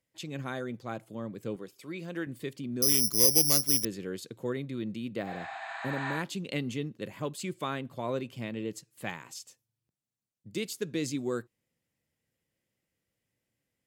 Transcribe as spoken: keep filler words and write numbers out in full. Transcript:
and hiring platform with over three hundred fifty million global monthly visitors, according to Indeed data, and a matching engine that helps you find quality candidates fast. Ditch the busy work